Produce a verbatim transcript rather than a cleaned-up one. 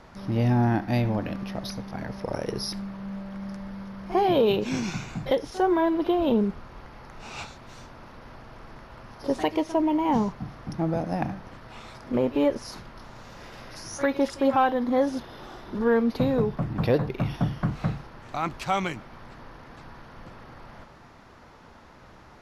Yeah, I wouldn't trust the fireflies. Hey! It's summer in the game. Just like it's summer now. How about that? Maybe it's freakishly hot in his room too. It could be. I'm coming.